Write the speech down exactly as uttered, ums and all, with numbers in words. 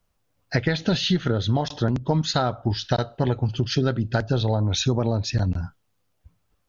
Aquestes xifres mostren com s'ha apostat per la construcció d'habitatges a la nació valenciana.